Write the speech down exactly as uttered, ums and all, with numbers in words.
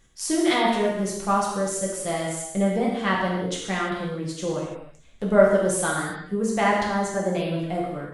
Soon after this prosperous success, an event happened which crowned Henry's joy, the birth of a son, who was baptized by the name of Edward.